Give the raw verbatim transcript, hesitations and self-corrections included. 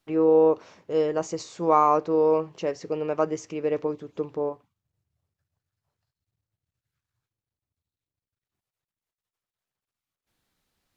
eh, l'ha sessuato, cioè secondo me va a descrivere poi tutto un po'.